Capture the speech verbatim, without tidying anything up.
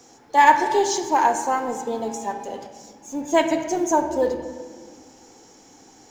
The application for asylum has been accepted, since their victims are political